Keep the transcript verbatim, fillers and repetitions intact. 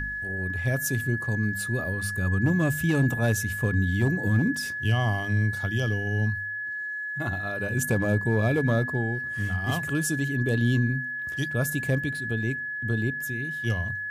Und herzlich willkommen zur Ausgabe Nummer vierunddreißig von Jung und Young. Hallihallo. Da ist der Marco. Hallo Marco. Na? Ich grüße dich in Berlin. Du hast die Campings überlebt, überlebt sehe ich. Ja.